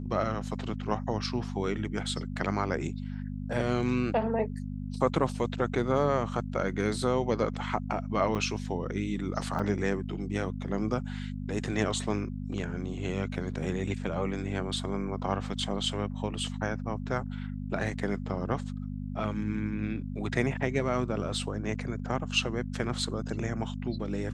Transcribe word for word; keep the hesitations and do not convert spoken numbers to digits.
بقى فترة راحة وأشوف هو إيه اللي بيحصل، الكلام على إيه. أم فاهمك. فترة في فترة كده خدت أجازة وبدأت أحقق بقى وأشوف هو إيه الأفعال اللي هي بتقوم بيها والكلام ده. لقيت إن هي أصلا، يعني هي كانت قايلة لي في الأول إن هي مثلا ما تعرفتش على الشباب خالص في حياتها وبتاع. لا، هي كانت تعرف. أم وتاني حاجة بقى، وده الأسوأ، إن هي كانت تعرف شباب في نفس الوقت اللي هي مخطوبة ليا